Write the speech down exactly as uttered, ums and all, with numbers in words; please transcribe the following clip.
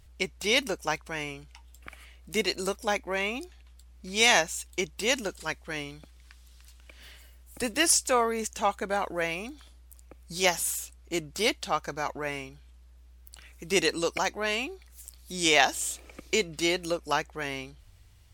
It did look like rain. Did it look like rain? Yes, it did look like rain. Did this story talk about rain? Yes, it did talk about rain. Did it look like rain? Yes, it did look like rain.